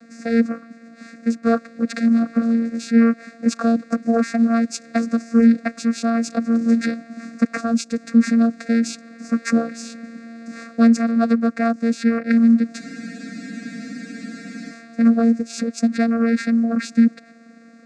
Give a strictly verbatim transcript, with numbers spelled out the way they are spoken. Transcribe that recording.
favor. His book, which came out earlier this year, is called Abortion Rights as the Free Exercise of Religion, the Constitutional Case for Choice. One's had another book out this year aiming to in a way that suits a generation more steeped